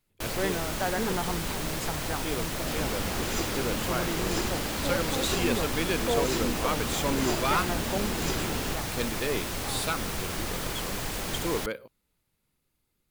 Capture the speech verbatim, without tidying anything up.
所以呢，大家看到他们台面上这样子的这个说明后，så kan man så sige, at så vælger de så Ulrik Rahmit, som jo var kandidat sammen med Ulrik Rahmit. Forstår du hvad?